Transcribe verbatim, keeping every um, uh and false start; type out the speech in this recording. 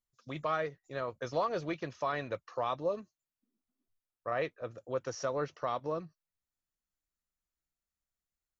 we buy, you know, as long as we can find the problem, right, of what the seller's problem,